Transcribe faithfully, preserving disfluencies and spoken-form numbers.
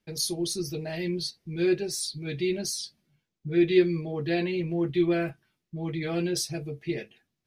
and sources the names Murdus, Murdinus, Murdium, Mordani, Mordua, Mordionis have appeared.